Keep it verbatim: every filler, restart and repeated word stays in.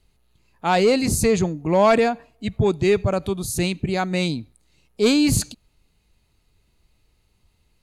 A ele sejam glória e poder para todo sempre. Amém. Eis que